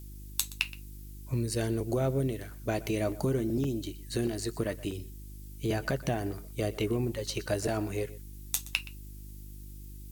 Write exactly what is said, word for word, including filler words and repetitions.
Omuzaano gwabonera bateera goolo nyingi zoona zikuratiine. Eya kataano yateebwa omu dakiika za muheru.